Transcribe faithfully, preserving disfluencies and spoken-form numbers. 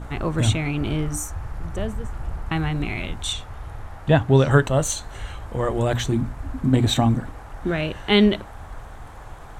My oversharing yeah. is, does this by my marriage? Yeah. Will it hurt us, or it will actually make us stronger? Right. And